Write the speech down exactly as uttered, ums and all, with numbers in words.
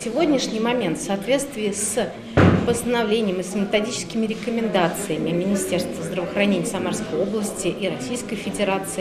В сегодняшний момент в соответствии с постановлением и с методическими рекомендациями Министерства здравоохранения Самарской области и Российской Федерации